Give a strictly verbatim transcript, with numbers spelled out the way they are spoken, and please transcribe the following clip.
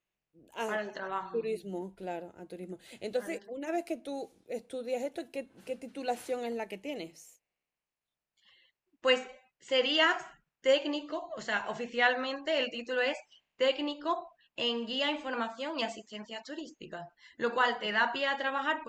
A, Para el a trabajo. turismo, claro, a turismo. Entonces, Claro. una vez que tú estudias esto, ¿qué, qué titulación es la que tienes? Pues sería técnico, o sea, oficialmente el título es técnico en guía, información y asistencia turística, lo cual te da pie a trabajar